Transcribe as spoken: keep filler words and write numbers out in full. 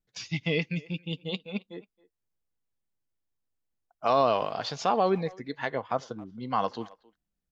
اه، عشان صعب قوي انك تجيب حاجه بحرف الميم على طول.